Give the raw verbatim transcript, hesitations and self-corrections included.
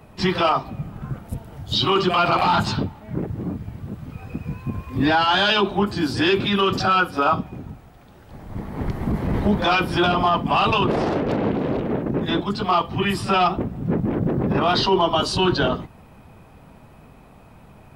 tika zvinoti bata-bata. Nyaya yokuti zeki inotadza kugadzira mabaloti ekuti mapurisa nevashoma masoja